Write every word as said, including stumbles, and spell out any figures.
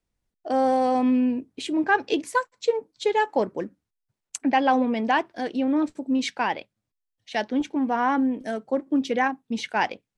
um, și mâncam exact ce îmi cerea corpul. Dar la un moment dat eu nu am făcut mișcare și atunci cumva corpul îmi cerea mișcare.